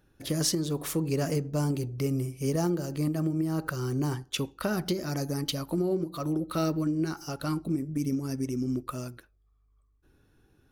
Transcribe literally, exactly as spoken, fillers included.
kyasinze okufugira ebbanga eddene era ng'agenda mu myaka ana kyokka ate alaga nti akomawo mu kalulu ka bonna aka nkumi bbiri mu abiri mu mukaaga.